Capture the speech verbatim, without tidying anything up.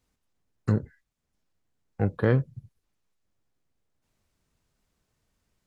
Mm, ok.